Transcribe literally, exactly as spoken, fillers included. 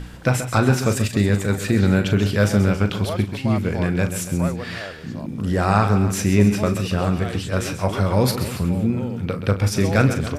Das alles, was ich dir jetzt erzähle, natürlich erst in der Retrospektive in den letzten Jahren, zehn, zwanzig Jahren wirklich erst auch herausgefunden. Da, da passieren ganz interessante